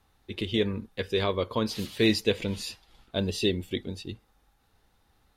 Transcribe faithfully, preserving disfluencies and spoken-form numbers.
be coherent if they have a constant phase difference and the same frequency.